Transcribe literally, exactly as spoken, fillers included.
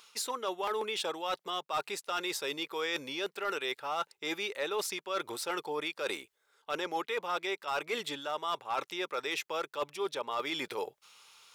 ઓગણીસો નવ્વાણુંની શરૂઆતમાં પાકિસ્તાની સૈનિકોએ નિયંત્રણ રેખા એવી એલ ઓ સી પર ઘૂસણખોરી કરી અને મોટે ભાગે કારગિલ જિલ્લામાં ભારતીય પ્રદેશ પર કબજો જમાવી લીધો.